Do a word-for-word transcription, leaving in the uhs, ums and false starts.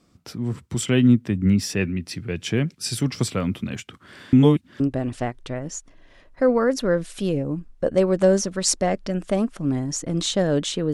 в последните дни, седмици вече, се случва следното нещо. Но... benefactress. Her words were few, but they were those of respect and thankfulness and showed she was